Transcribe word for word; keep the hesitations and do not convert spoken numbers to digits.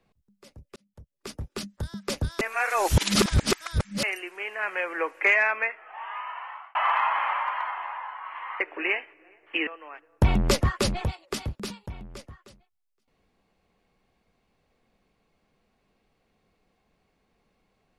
Elimíname, bloqueame. Te culié y no, no hay.